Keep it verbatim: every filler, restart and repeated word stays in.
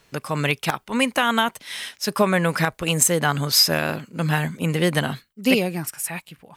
då kommer det ikapp. Om inte annat så kommer det nog kapp på insidan hos uh, de här individerna. Det är jag ganska säker på.